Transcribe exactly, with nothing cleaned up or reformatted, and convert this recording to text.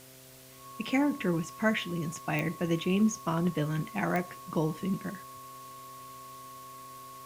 The character was partially inspired by the James Bond villain Erich Goldfinger.